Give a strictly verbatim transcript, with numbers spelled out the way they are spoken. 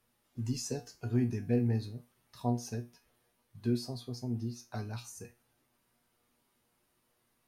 dix-sept rue des Belles Maisons, trente-sept, deux cent soixante-dix à Larçay